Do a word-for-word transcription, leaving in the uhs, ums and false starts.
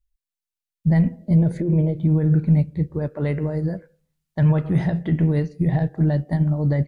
Then in a few minutes you will be connected to Apple Advisor. Then what you have to do is you have to let them know that